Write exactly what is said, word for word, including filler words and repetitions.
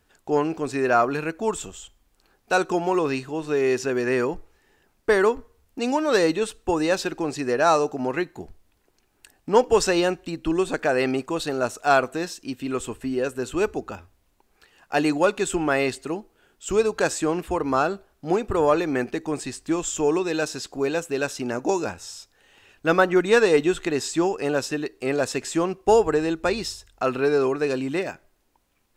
con considerables recursos, tal como los hijos de Zebedeo, pero ninguno de ellos podía ser considerado como rico. No poseían títulos académicos en las artes y filosofías de su época. Al igual que su maestro, su educación formal muy probablemente consistió solo de las escuelas de las sinagogas. La mayoría de ellos creció en la, en la sección pobre del país, alrededor de Galilea.